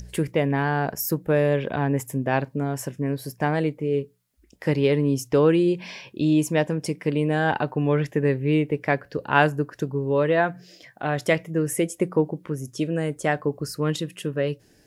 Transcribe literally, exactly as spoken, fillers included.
чухте една супер а, нестандартна, сравнено с останалите кариерни истории и смятам, че Калина, ако можехте да видите както аз, докато говоря, а, щяхте да усетите колко позитивна е тя, колко слънчев човек.